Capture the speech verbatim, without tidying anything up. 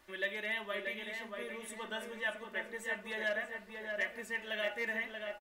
लगे रहे। वाईटी के लिए रोज सुबह दस बजे आपको प्रैक्टिस सेट दिया जा रहा है, प्रैक्टिस सेट लगाते रहे।